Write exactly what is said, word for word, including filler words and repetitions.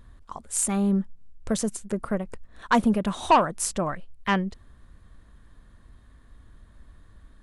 All the same, persisted the critic, I think it a horrid story, and